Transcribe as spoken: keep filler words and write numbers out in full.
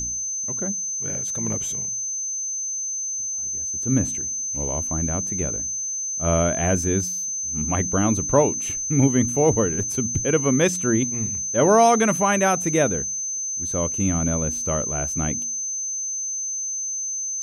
Okay. Yeah, it's coming up soon. I guess it's a mystery. We'll all find out together. Uh, as is Mike Brown's approach moving forward. It's a bit of a mystery mm. that we're all going to find out together. We saw Keon Ellis start last night.